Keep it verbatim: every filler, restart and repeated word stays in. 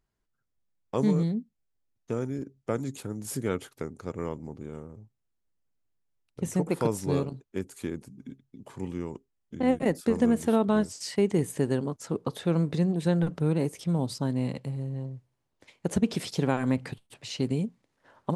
Hı Ama hı. yani bence kendisi gerçekten karar almalı ya. Yani çok Kesinlikle fazla katılıyorum. etki ed- kuruluyor e, Evet, bir de insanların mesela ben üstüne. şey de hissederim. Atı- atıyorum birinin üzerinde böyle etkim olsa hani e, ya tabii ki fikir vermek kötü bir şey değil.